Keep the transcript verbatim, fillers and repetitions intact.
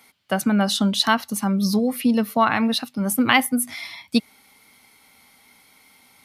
dass man das schon schafft. Das haben so viele vor einem geschafft. Und das sind meistens die